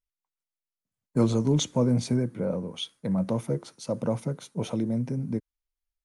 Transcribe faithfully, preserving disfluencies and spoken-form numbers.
Els adults poden ser depredadors, hematòfags, sapròfags o s'alimenten de crustacis.